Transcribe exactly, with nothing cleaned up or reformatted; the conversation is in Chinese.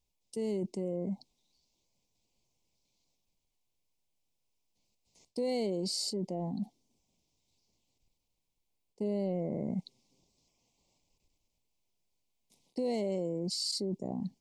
对对对，是的，对。对，是的。